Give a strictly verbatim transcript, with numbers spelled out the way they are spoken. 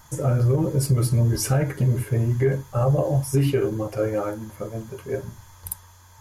Also, es müssen recyclingfähige, aber auch sichere Materialien verwendet werden.